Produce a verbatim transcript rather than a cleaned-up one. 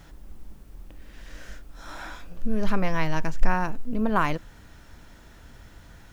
ไม่รู้จะทำยังไงละกัสก้านี่มันหลาย